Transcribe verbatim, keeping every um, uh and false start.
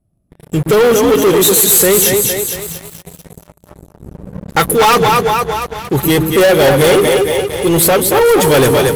Então os motoristas se sentem acuados, porque pega alguém e não sabe para onde vai levar.